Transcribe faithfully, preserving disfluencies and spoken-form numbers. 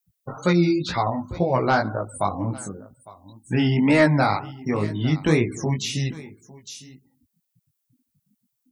非常破烂的房子，里面呢有一对夫妻。